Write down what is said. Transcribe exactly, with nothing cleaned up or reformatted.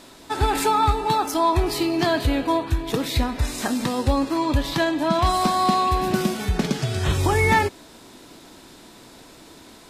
可双我纵情的结果，就像残破光秃的山头。